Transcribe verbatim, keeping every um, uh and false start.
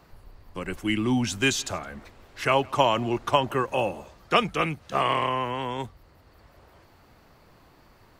But if we lose this time, Shao Kahn will conquer all. Dun dun dun!